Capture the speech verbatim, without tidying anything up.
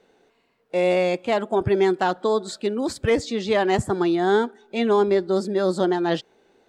É, quero cumprimentar a todos que nos prestigiam nessa manhã, em nome dos meus homenageados.